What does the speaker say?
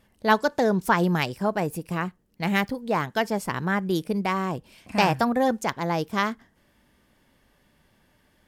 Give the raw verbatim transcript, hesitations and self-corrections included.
เราก็เติมไฟใหม่เข้าไปสิคะนะคะทุกอย่างก็จะสามารถดีขึ้นได้แต่ต้องเริ่มจากอะไรคะ